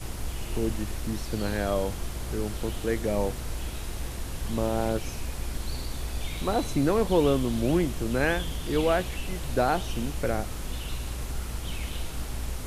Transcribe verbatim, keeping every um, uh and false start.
Ficou difícil na real. Foi um pouco legal. Mas... Mas assim, não enrolando muito, né? Eu acho que dá sim pra